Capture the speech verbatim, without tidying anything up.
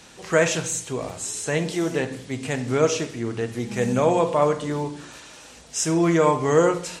precious to us. Thank you that we can worship you, that we can know about you through your word.